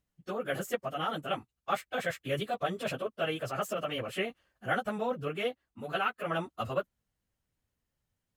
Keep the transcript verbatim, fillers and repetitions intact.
चित्तोर्गढस्य पतनानन्तरम् अष्टषष्ट्यधिकपञ्चशतोत्तरैकसहस्रतमे वर्षे रणथम्बोर् दुर्गे मुघलाक्रमणम् अभवत्।